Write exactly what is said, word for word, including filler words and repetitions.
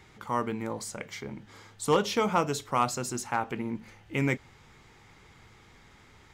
carbonyl section. So let's show how this process is happening in the